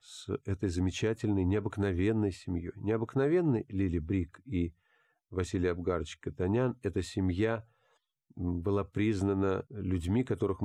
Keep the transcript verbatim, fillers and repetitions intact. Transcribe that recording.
с этой замечательной, необыкновенной семьей. Необыкновенной Лили Брик и Василий Абгарович Катанян, эта семья была признана людьми, которых